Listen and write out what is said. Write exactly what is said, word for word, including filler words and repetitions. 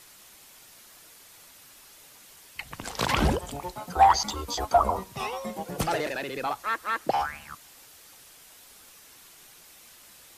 Class teacher bubble.